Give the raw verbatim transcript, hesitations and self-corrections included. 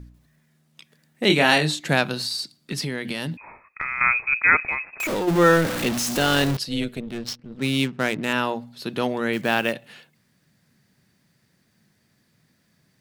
Hey guys, Travis is here again. It's over, it's done, so you can just leave right now, so don't worry about it.